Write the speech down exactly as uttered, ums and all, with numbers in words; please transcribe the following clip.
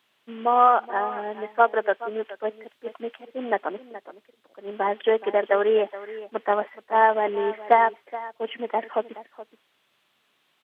ما نصاب را به قانون باید تطبیق میکردیم، نتونستیم بکنیم و از جایی که در دوره متوسطه و لیسه حجم درس‌ها